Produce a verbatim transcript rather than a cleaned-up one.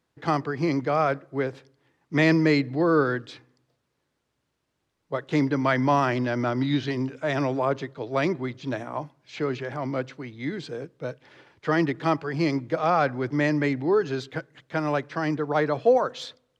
comprehend God with man-made words, what came to my mind, and I'm using analogical language now, shows you how much we use it, but trying to comprehend God with man-made words is kind of like trying to ride a horse.